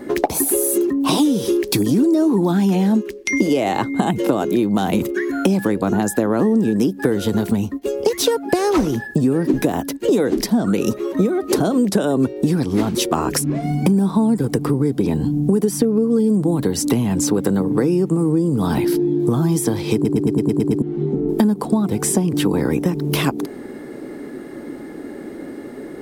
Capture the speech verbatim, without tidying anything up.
Psst. Hey, do you know who I am? Yeah, I thought you might. Everyone has their own unique version of me. It's your belly, your gut, your tummy, your tum-tum, your lunchbox. In the heart of the Caribbean, where the cerulean waters dance with an array of marine life, lies a hidden, an aquatic sanctuary that kept